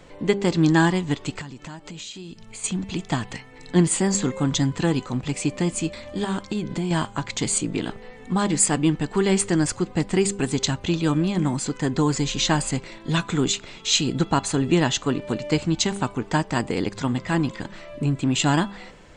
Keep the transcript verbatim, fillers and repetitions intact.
determinare, verticalitate și simplitate, în sensul concentrării complexității la ideea accesibilă. Marius Sabin Peculea este născut pe treisprezece aprilie o mie nouă sute douăzeci și șase la Cluj și, după absolvirea școlii politehnice, Facultatea de Electromecanică din Timișoara,